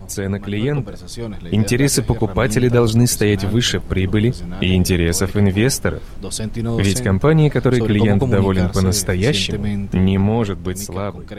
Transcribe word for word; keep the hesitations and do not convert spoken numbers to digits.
цены клиента. Интересы покупателей должны стоять выше прибыли и интересов инвесторов. Ведь компания, которой клиент доволен по-настоящему, не может быть слабой.